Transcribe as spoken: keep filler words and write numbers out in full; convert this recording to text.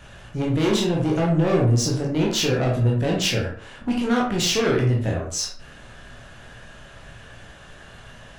The invasion of the unknown is of the nature of an adventure. We cannot be sure in advance.